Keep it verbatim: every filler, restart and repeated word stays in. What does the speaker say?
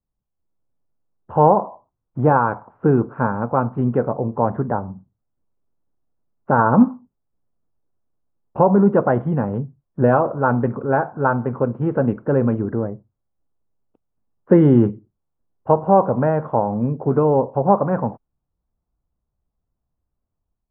เพราะอยากสืบหาความจริงเกี่ยวกับองค์กรชุดดำสามเพราะไม่รู้จะไปที่ไหนแล้วรันเป็นและรันเป็นคนที่สนิทก็เลยมาอยู่ด้วยสี่เพราะพ่อกับแม่ของคูโดเพราะพ่อกับแม่ของ